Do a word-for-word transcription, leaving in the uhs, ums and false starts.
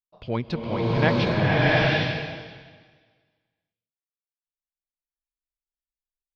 Point-to-point connection.